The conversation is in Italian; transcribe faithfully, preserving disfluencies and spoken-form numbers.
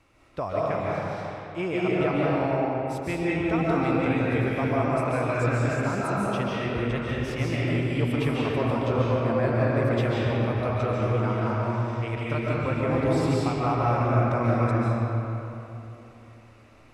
storica e abbiamo sperimentato mentre vivevamo la nostra relazione a distanza facendo dei progetti insieme. Io facevo una foto al giorno a Melbourne, lei faceva un ritratto al giorno a Milano e i ritratti in qualche modo si parlava all'interno della nostra